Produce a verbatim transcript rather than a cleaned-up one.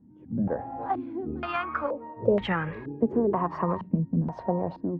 Better. My ankle. Dear John, it's hard to have so much faith in us when you're so